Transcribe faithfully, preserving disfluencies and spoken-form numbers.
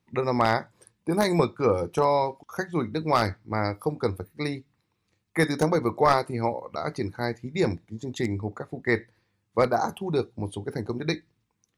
Đông Nam Á tiến hành mở cửa cho khách du lịch nước ngoài mà không cần phải cách ly. Kể từ tháng bảy vừa qua thì họ đã triển khai thí điểm cái chương trình Hộp Cát Phuket và đã thu được một số cái thành công nhất định.